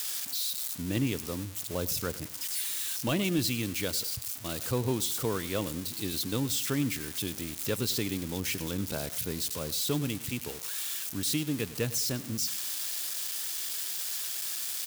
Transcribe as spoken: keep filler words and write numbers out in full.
many of them life-threatening. My name is Ian Jessup. My co-host Corey Yelland is no stranger to the devastating emotional impact faced by so many people receiving a death sentence